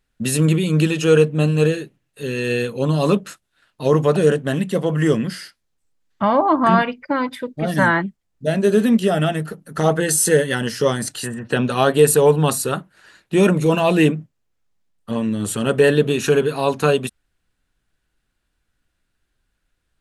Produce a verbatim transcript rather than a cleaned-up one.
Bizim gibi İngilizce öğretmenleri e, onu alıp Avrupa'da öğretmenlik yapabiliyormuş. Oo, Ben, harika, çok aynen. güzel. Ben de dedim ki yani hani K P S S yani şu anki sistemde A G S olmazsa diyorum ki onu alayım. Ondan sonra belli bir şöyle bir altı ay bir